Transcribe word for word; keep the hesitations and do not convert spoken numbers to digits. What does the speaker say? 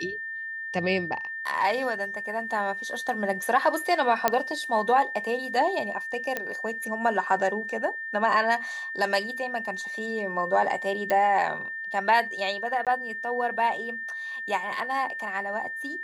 ايه. تمام بقى. ايوه، ده انت كده انت ما فيش اشطر منك بصراحه. بصي انا ما حضرتش موضوع الاتاري ده، يعني افتكر اخواتي هم اللي حضروه كده، انما انا لما جيت يعني ما كانش فيه موضوع الاتاري ده. كان بعد يعني بدأ بقى يتطور بقى ايه. يعني انا كان على وقتي